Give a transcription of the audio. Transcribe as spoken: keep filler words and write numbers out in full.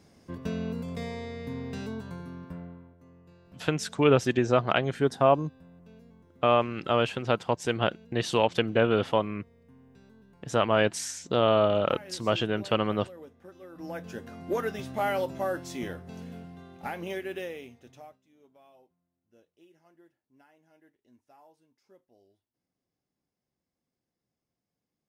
Ich finde es cool, dass sie die Sachen eingeführt haben. Ähm, aber ich finde es halt trotzdem halt nicht so auf dem Level von, ich sag mal jetzt, äh, zum Beispiel dem Tournament of... What are these pile of parts here? I'm here today to talk to you about the eight hundred, nine hundred, and one thousand triple